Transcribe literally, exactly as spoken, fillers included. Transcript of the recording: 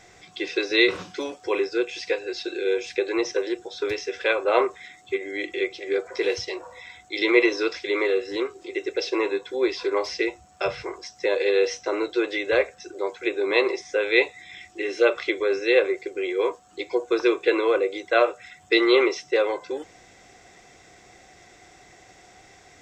qui faisait tout pour les autres jusqu'à euh, jusqu'à donner sa vie pour sauver ses frères d'armes qui lui, euh, qui lui a coûté la sienne. Il aimait les autres, il aimait la vie, il était passionné de tout et se lançait à fond. C'était euh, c'est un autodidacte dans tous les domaines et savait les apprivoiser avec brio. Il composait au piano, à la guitare, peignait, mais c'était avant tout